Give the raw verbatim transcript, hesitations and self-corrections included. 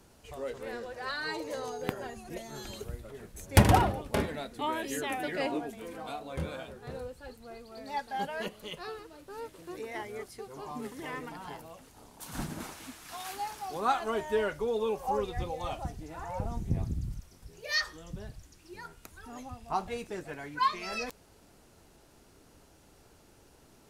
Right. Yeah, look, I know. That's nice. Stand up. Oh, you're not too bad. You're, okay. You're a little bit, not like that. I know, this side's way worse. Isn't that better? Yeah, you're too close. Well, that right there, go a little further to the left. Yeah. A little bit? Yep. How deep is it? Are you standing?